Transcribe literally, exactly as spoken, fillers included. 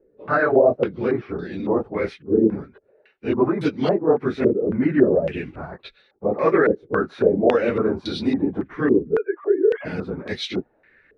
Hiawatha Glacier in northwest Greenland. They believe it might represent a meteorite impact, but other experts say more evidence is needed to prove that the crater has an extra